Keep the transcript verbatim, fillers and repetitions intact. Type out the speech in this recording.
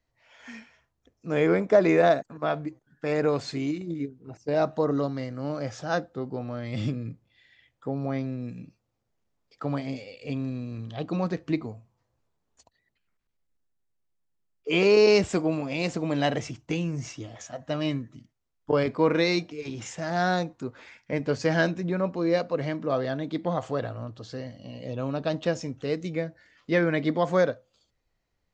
No digo en calidad, más bi- pero sí, o sea, por lo menos, exacto, como en, como en, como en, en, ay, ¿cómo te explico? Eso, como eso, como en la resistencia, exactamente. Puede correr, y que- exacto. Entonces antes yo no podía, por ejemplo, habían equipos afuera, ¿no? Entonces eh, era una cancha sintética y había un equipo afuera.